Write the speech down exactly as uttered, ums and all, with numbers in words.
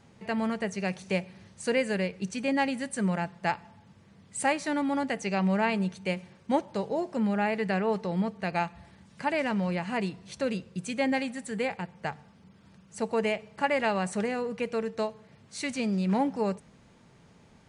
た者たちが来て、それぞれ一デナリずつもらった。最初の者たちがもらいに来て、もっと多くもらえるだろうと思ったが、彼らもやはり一人一デナリずつであった。そこで彼らはそれを受け取ると、主人に文句を